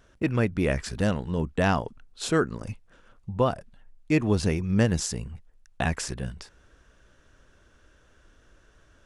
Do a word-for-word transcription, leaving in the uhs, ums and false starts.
It might be accidental, no doubt, certainly, but it was a menacing accident.